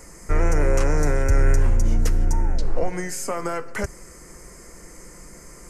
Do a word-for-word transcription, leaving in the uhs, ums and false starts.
Only son that pay.